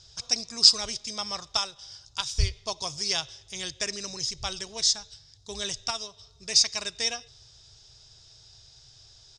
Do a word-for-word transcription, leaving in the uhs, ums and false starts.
hasta incluso una víctima mortal hace pocos días en el término municipal de Huesa, con el estado de esa carretera.